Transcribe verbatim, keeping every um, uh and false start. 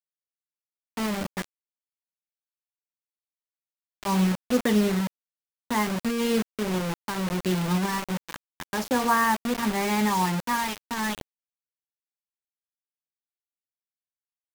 ลองที่เป็นแฟนที่คือฟังดีมากๆเลยค่ะก็เชื่อว่าพี่ทำได้แน่นอนใช่ใช่